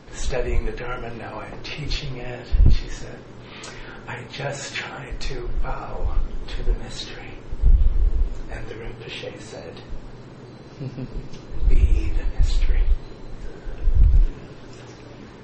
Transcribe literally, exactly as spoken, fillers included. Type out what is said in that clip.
studying the Dharma, now I'm teaching it. And she said, I just tried to bow to the mystery. And the Rinpoche said, be the mystery.